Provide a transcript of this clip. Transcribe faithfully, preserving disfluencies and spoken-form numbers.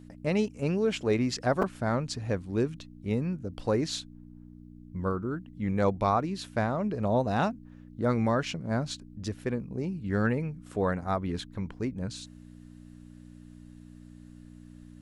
any English ladies ever found to have lived in the place murdered? You know, bodies found and all that? Young Marsham asked, diffidently, yearning for an obvious completeness.